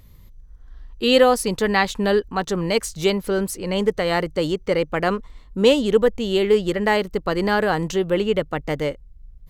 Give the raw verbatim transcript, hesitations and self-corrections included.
Eros international மற்றும் next gen films இணைந்து தயாரித்த இத்திரைப்படம் மே இருபத்தி ஏழு, இரண்டாயிரத்து பதினாறு அன்று வெளியிடப்பட்டது.